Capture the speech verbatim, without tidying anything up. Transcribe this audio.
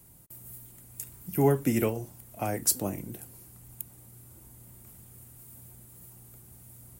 "Your beetle," I explained.